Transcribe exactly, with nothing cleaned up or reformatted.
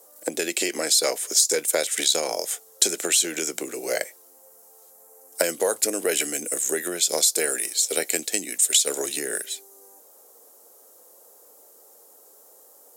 and dedicate myself with steadfast resolve to the pursuit of the Buddha way. I embarked on a regimen of rigorous austerities that I continued for several years.